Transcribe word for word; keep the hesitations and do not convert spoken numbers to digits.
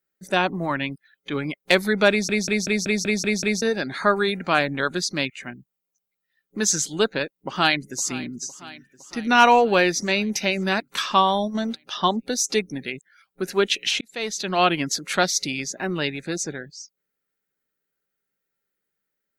that morning, doing everybody's visit and hurried by a nervous matron. Missus Lippett, behind the scenes, did not always maintain that calm and pompous dignity with which she faced an audience of trustees and lady visitors.